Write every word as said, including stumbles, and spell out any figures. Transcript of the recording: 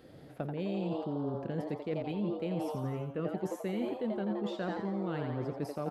o trânsito aqui é bem intenso, né? Então eu fico sempre tentando puxar para o online, mas o pessoal